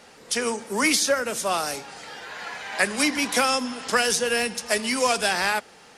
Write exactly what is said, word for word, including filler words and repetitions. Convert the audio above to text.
to recertify, and we become president, and you are the happy.